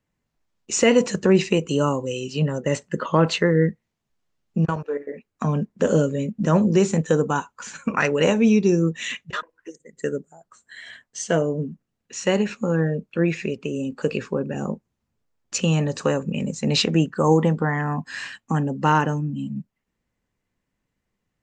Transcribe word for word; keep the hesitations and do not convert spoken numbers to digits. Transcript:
Set it to three fifty always. You know, that's the culture number on the oven. Don't listen to the box. Like whatever you do, don't listen to the box. So set it for three fifty and cook it for about ten to twelve minutes. And it should be golden brown on the bottom and